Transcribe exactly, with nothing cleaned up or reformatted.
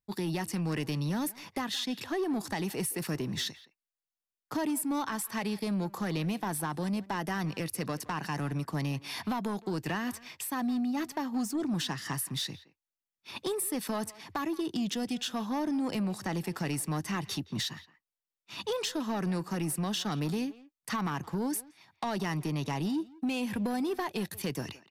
موقعیت مورد نیاز در شکل‌های مختلف استفاده میشه. کاریزما از طریق مکالمه و زبان بدن ارتباط برقرار میکنه و با قدرت، صمیمیت و حضور مشخص میشه. این صفات برای ایجاد چهار نوع مختلف کاریزما ترکیب میشن. این چهار نوع کاریزما شامل تمرکز، آینده نگری، مهربانی و اقتداره.